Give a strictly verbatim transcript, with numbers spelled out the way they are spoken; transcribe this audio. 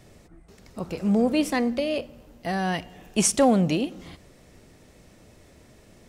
Okay, movies అంటే ఇష్టం ఉంది.